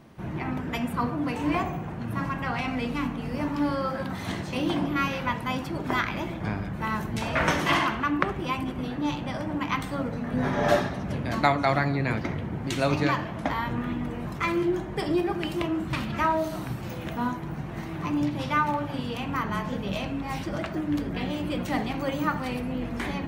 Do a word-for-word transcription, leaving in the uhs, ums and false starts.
Em đánh sáu vùng bạch huyết. Xong bắt đầu em lấy ngải cứu em hơ cái hình hai bàn tay trụ lại đấy. À. Và đấy khoảng năm phút thì anh ấy thấy nhẹ đỡ, xong lại ăn cơm được bình thường. Đau đau răng như nào chị? Bị lâu anh chưa? Bạn, à, anh tự nhiên lúc ấy em cảm đau. Vâng. Anh ấy thấy đau thì em bảo là thì để em chữa thử cái diện chuẩn em vừa đi học về thì xem.